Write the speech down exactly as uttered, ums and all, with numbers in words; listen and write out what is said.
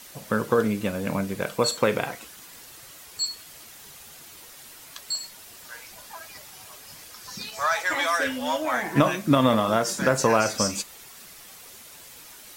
Oh, we're recording again. I didn't want to do that. Let's play back. All right, here we are at Walmart. No, no, no, no. That's that's the last one.